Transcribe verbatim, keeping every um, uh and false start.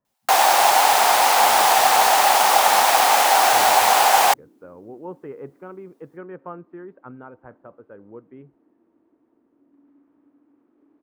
So we'll, we'll see. It's gonna be it's gonna be a fun series. I'm not as hyped up as I would be.